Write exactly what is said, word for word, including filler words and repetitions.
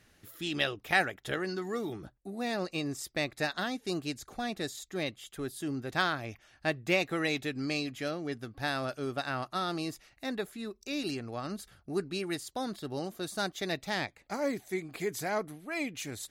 female character in the room. Well, Inspector, I think it's quite a stretch to assume that I, a decorated major with the power over our armies and a few alien ones, would be responsible for such an attack. I think it's outrageous